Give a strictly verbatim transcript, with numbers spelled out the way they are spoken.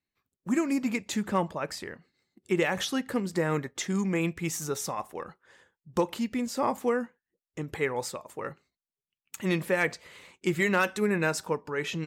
We don't need to get too complex here. It actually comes down to two main pieces of software: bookkeeping software and payroll software. And in fact, if you're not doing an S corporation,